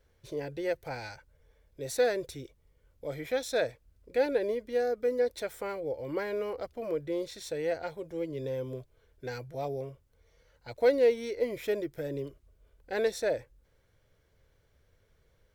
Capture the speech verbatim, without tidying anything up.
hiadeɛ paa. Ne saa nti, wɔhwehwɛ sɛ Ghanani biara benya kyɛfa wɔ ɔman no apɔmuden nhyehyɛeɛ ahodoɔ nyinaa mu na aboa wɔn. Akwannya yi nhwɛ nnipa anim, ɛne sɛ